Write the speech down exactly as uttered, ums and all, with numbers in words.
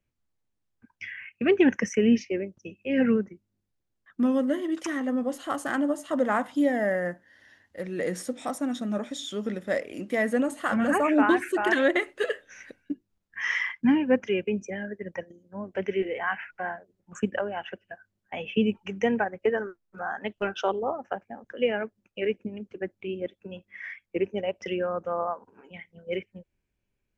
يا بنتي ما تكسليش يا بنتي، ايه يا رودي؟ ما والله يا بنتي على ما بصحى اصلا انا بصحى بالعافيه ال- الصبح اصلا عشان اروح الشغل، فانتي عايزاني اصحى ما قبلها ساعه عارفه ونص عارفه عارفه. كمان. نامي بدري يا بنتي، نامي بدري، ده النوم بدري عارفه مفيد قوي على فكره. هيفيدك جدا بعد كده لما نكبر ان شاء الله، فهتلاقي تقولي يا رب يا ريتني نمت بدري، يا ريتني يا ريتني لعبت رياضه يعني، ويا ريتني